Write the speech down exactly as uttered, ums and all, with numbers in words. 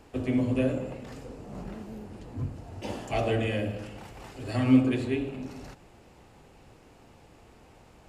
महोदय, आदरणीय प्रधानमंत्री श्री